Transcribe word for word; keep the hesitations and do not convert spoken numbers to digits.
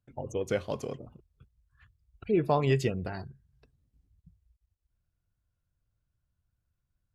好做最好做的，配方也简单。